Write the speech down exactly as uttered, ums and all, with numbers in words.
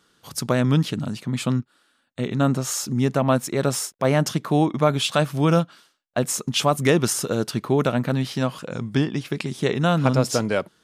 auch zu Bayern München. Also ich kann mich schon erinnern, dass mir damals eher das Bayern-Trikot übergestreift wurde als ein schwarz-gelbes äh, Trikot. Daran kann ich mich noch äh, bildlich wirklich erinnern. Hat das dann der